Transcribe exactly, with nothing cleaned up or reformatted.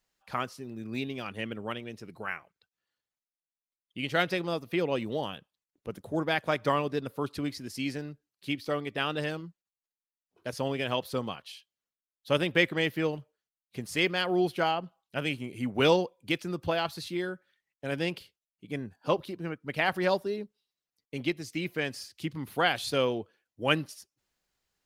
constantly leaning on him and running him into the ground. You can try and take him off the field all you want, but the quarterback like Darnold did in the first two weeks of the season keeps throwing it down to him. That's only going to help so much. So I think Baker Mayfield can save Matt Rule's job. I think he, he will get in the playoffs this year, and I think he can help keep McCaffrey healthy and get this defense, keep him fresh. So once